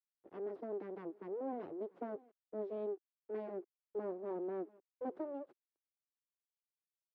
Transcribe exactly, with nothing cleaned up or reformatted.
Amazon đang đàm phán mua lại Meta, Oren, Mail, M G M, một trong những